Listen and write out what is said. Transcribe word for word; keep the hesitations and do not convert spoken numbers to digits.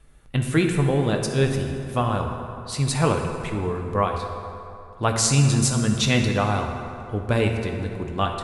and freed from all that's earthy, vile, seems hallowed, pure and bright, like scenes in some enchanted isle, or bathed in liquid light.